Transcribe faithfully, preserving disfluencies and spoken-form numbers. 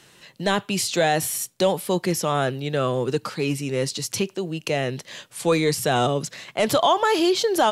not be stressed. Don't focus on, you know, the craziness. Just take the weekend for yourselves. And to all my Haitians out